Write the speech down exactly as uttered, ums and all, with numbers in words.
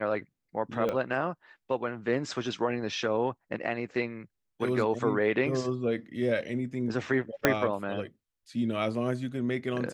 are like more prevalent yeah. now. But when Vince was just running the show and anything would go any, for ratings, it was like yeah, anything. It's a free free for all, man. Like, so, you know, as long as you can make it on yeah.